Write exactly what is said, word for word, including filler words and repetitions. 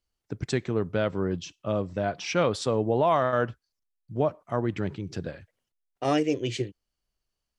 the particular beverage of that show. So Willard, what are we drinking today? I think we should